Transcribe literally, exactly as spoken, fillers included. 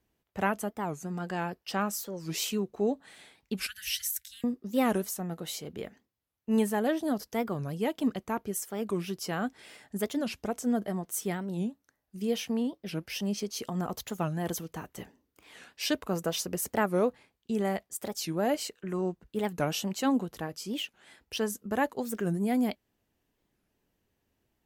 Praca ta wymaga czasu, wysiłku i przede wszystkim wiary w samego siebie. Niezależnie od tego, na jakim etapie swojego życia zaczynasz pracę nad emocjami, wierz mi, że przyniesie Ci ona odczuwalne rezultaty. Szybko zdasz sobie sprawę, ile straciłeś lub ile w dalszym ciągu tracisz przez brak uwzględniania